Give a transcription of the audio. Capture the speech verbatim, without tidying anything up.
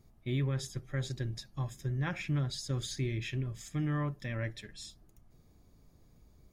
He was the president of the National Association of Funeral Directors.